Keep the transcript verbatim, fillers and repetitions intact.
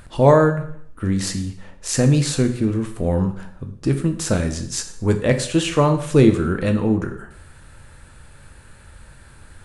Hard, greasy, semicircular form of different sizes with extra strong flavor and odor.